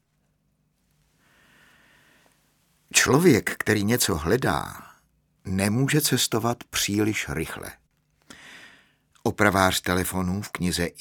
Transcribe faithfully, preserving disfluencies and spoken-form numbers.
Člověk, který něco hledá, nemůže cestovat příliš rychle. Opravář telefonů v knize